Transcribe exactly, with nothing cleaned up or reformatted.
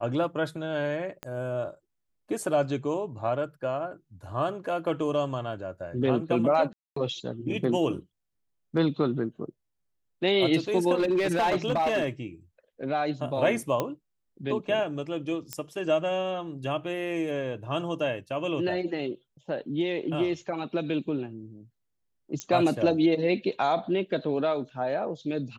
अगला प्रश्न है, आ, किस राज्य को भारत का धान का कटोरा माना जाता है? धान का बिल्कुल, बड़ा मतलब क्वेश्चन। ईट बिल्कुल बोल। बिल्कुल बिल्कुल नहीं, अच्छा, तो इसको इसका बोलेंगे इसका राइस मतलब क्या बाउल। है कि राइस हाँ, बाउल राइस बाउल। तो बिल्कुल क्या मतलब जो सबसे ज्यादा जहाँ पे धान होता है, चावल होता है? नहीं नहीं सर, ये ये हाँ, इसका मतलब बिल्कुल नहीं है। इसका अच्छा मतलब ये है कि आपने कटोरा उठाया, उसमें